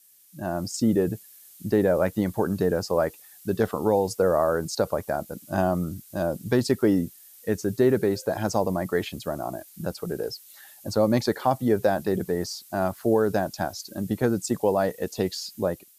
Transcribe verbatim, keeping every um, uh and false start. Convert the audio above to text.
um, seeded data, like the important data. So like the different roles there are and stuff like that. But um, uh, basically, it's a database that has all the migrations run on it. That's what it is. And so it makes a copy of that database uh, for that test. And because it's SQLite, it takes like